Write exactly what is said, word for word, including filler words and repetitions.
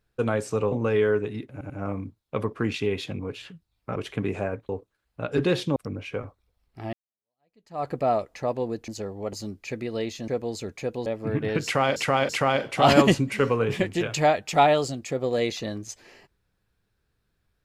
a nice little layer that you, um, of appreciation, which uh, which can be had uh, additional from the show. I, I could talk about trouble with or what is in tribulation, tribbles or tribbles, whatever it is. try, try, try, trials and tribulations. Yeah. Tri- trials and tribulations.